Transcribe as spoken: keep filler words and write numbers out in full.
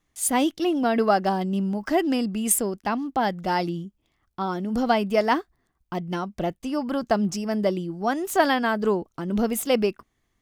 Cycling ಮಾಡುವಾಗ ನಿಮ್ ಮುಖದ್ ಮೇಲ್ ಬೀಸೋ ತಂಪಾದ್ ಗಾಳಿ, ಆ ಅನುಭವ ಇದ್ಯಲ್ಲ, ಅದ್ನ ಪ್ರತಿಯೊಬ್ರೂ ತಮ್ ಜೀವನ್ದಲ್ಲಿ ಒಂದ್ಸಲನಾದ್ರೂ ಅನುಭವಿಸ್ಲೇಬೇಕು.